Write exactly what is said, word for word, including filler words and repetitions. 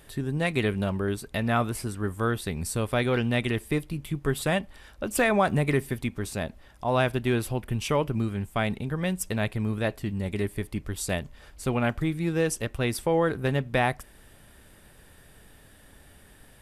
to the negative numbers, and now this is reversing. So if I go to negative fifty-two percent, let's say I want negative fifty percent. All I have to do is hold control to move in fine increments, and I can move that to negative fifty percent. So when I preview this, it plays forward, then it backs.